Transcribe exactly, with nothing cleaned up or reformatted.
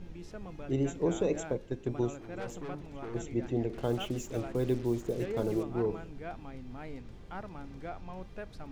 It is also expected to boost flows between the countries and further boost their economic growth.